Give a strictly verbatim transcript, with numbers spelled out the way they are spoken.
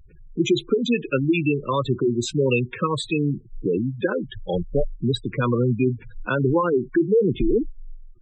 which has printed a leading article this morning casting grave doubt on what Mister Cameron did and why. Good morning to you.